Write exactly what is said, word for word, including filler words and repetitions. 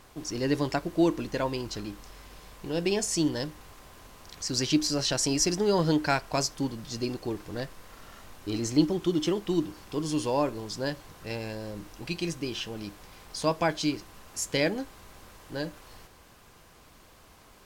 ele ia levantar com o corpo, literalmente, ali. E não é bem assim, né? Se os egípcios achassem isso, eles não iam arrancar quase tudo de dentro do corpo, né? Eles limpam tudo, tiram tudo, todos os órgãos, né? É, o que que eles deixam ali? Só a parte externa, né?